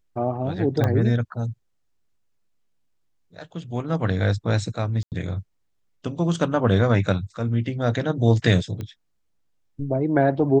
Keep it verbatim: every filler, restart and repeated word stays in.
हाँ हाँ, वो प्रोजेक्ट तो तो है हमें ही। दे रखा। यार कुछ बोलना पड़ेगा इसको, ऐसे काम नहीं चलेगा। तुमको कुछ करना पड़ेगा भाई, कल कल मीटिंग में आके ना बोलते हैं उसको कुछ। भाई मैं तो